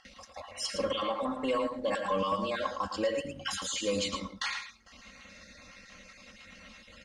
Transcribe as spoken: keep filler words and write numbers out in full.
Se proclamó campeón de la Colonial Athletic Association.